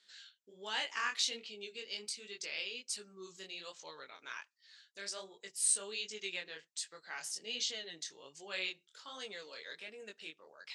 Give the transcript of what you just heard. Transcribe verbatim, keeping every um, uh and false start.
What action can you get into today to move the needle forward on that? There's a it's so easy to get into procrastination and to avoid calling your lawyer, getting the paperwork,